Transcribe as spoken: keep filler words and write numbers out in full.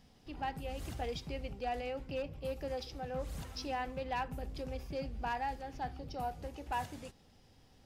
की बात यह है कि परिष्ठित विद्यालयों के एक दशमलव छियानवे लाख बच्चों में सिर्फ बारह हजार सात सौ चौहत्तर के पास ही